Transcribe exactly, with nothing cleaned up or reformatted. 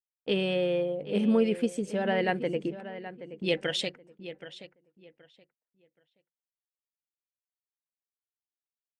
eh, es muy difícil llevar adelante el equipo y el proyecto.